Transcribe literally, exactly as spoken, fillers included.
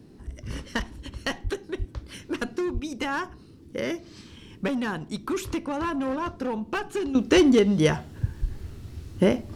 Batu bida, eh? Baina ikusteko da nola trompatzen duten jendea. Eh?